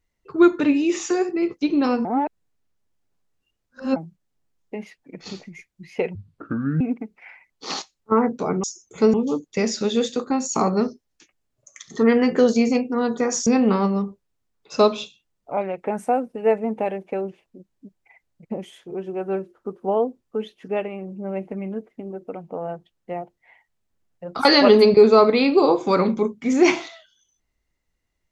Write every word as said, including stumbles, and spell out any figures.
Com uma preguiça, nem digo nada. Ah, tens, tens que mexer. Ai, pá, não, não me apetece. Hoje eu estou cansada. Também naqueles dizem que não apetece fazer nada. Sabes? Olha, cansados devem estar aqueles os, os jogadores de futebol, depois de jogarem noventa minutos, ainda foram para lá festejar. É o Olha, mas Sporting. ninguém os obrigou, foram porque quiser.